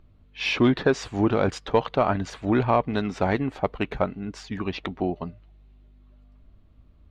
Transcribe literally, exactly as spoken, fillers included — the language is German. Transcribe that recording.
Schulthess wurde als Tochter eines wohlhabenden Seidenfabrikanten in Zürich geboren.